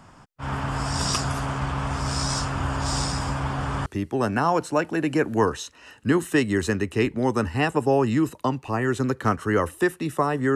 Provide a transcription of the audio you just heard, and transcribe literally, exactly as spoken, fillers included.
people, and now it's likely to get worse. New figures indicate more than half of all youth umpires in the country are fifty-five years